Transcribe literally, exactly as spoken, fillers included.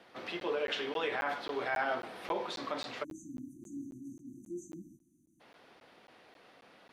people that actually really have to have focus and concentration.